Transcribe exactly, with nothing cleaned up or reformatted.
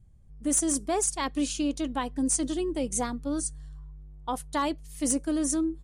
This is best appreciated by considering the examples of type physicalism